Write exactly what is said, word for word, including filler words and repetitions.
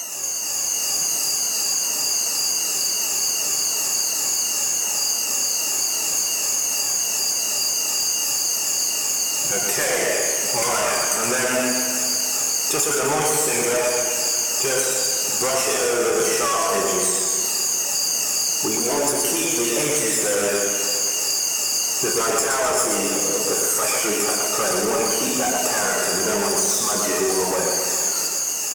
Okay, alright, and then just with the moist finger, just brush it over the sharp edges. We want to keep the edges though, the vitality of the freshly cut clay. We want to keep that character, we don't want to smudge it all away.